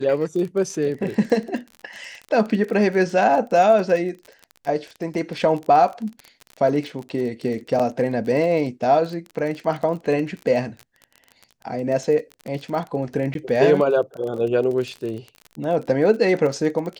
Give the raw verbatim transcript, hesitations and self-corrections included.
Já vocês pra sempre. Então, eu pedi pra revezar e tal, aí, aí tipo, tentei puxar um papo, falei tipo, que, que, que ela treina bem e tal, e pra gente marcar um treino de perna. Aí nessa a gente marcou um treino de perna. Eu odeio malhar perna, já não gostei. Não, eu também odeio, pra você ver como que